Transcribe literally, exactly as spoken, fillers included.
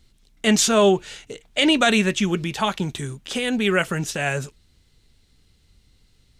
And so anybody that you would be talking to can be referenced as